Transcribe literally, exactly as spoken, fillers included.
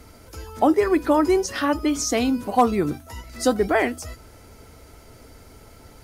All the recordings had the same volume, so the birds